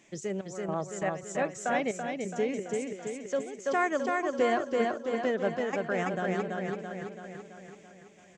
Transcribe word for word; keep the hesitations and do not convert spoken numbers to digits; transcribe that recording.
in the world. So, so exciting to do this. So let's start a little bit, bit, bit of a background on you.